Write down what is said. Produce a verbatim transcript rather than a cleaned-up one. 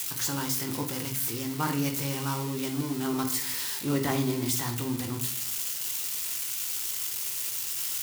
saksalaisten operettien, varieté-laulujen muunnelmat, joita en ennestään tuntenut.